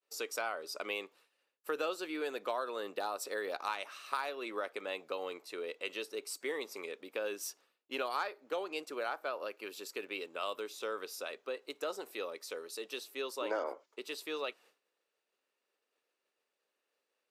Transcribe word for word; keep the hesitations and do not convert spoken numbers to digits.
six hours. I mean, for those of you in the Garland, Dallas area, I highly recommend going to it and just experiencing it because, you know, I going into it, I felt like it was just going to be another service site, but it doesn't feel like service. It just feels like, no. it just feels like